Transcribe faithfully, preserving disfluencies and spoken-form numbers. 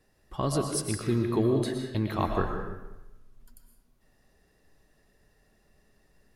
Posits include gold and copper.